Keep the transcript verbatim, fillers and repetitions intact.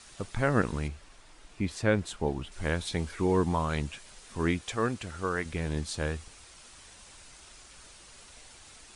Apparently, he sensed what was passing through her mind, for he turned to her again and said,